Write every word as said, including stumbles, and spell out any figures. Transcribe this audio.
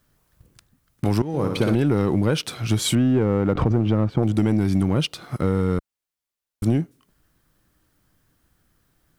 Bonjour, euh, Pierre-Emile euh, Umbrecht. Je suis euh, la troisième génération du domaine Zine Umbrecht. Euh, bienvenue.